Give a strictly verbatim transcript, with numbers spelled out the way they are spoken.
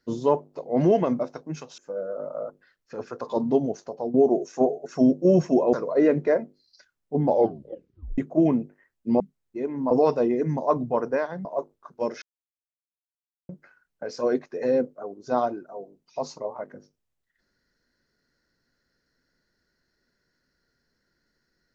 بالظبط. عموما بقى في تكوين شخص، في في, في تقدمه، في تطوره، في, في وقوفه او ايا كان، هم عضو. مم. يكون الموضوع يا اما الموضوع ده يا اما اكبر داعم، اكبر ش- سواء اكتئاب او زعل او حسره وهكذا.